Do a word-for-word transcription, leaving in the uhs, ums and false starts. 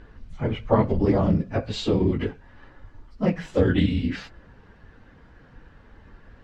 I was probably on episode like thirty.